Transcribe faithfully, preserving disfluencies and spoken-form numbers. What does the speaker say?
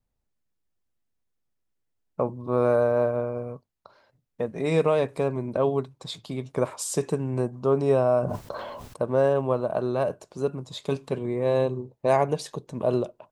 طب آه، يعني ايه رأيك كده من اول التشكيل كده؟ حسيت ان الدنيا تمام ولا قلقت بالذات من تشكيلة الريال؟ يعني عن نفسي كنت مقلق.